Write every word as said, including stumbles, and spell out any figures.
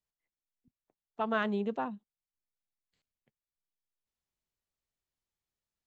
ประมาณนี้หรือเปล่า